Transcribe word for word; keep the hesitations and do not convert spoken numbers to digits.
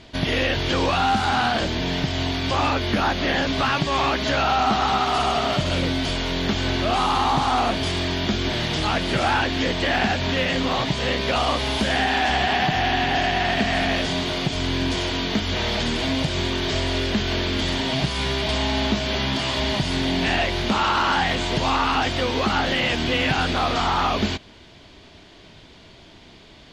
Ritual forgotten by mortals. Oh, a tragedy demon single sin. Make my sword to leave me alone.